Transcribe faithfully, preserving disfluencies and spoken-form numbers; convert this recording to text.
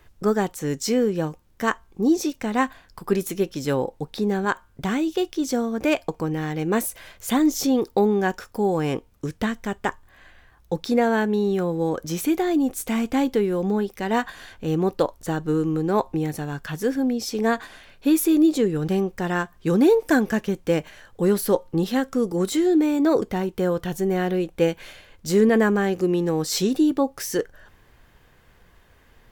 ごがつじゅうよっかにじから国立劇場沖縄大劇場で行われます三線音楽公演歌方。沖縄民謡を次世代に伝えたいという思いから、えー、元ザ・ブームの宮沢和文氏がへいせいにじゅうよねんからよねんかんかけておよそにひゃくごじゅうめいの歌い手を訪ね歩いてじゅうななまいぐみの シーディー ボックス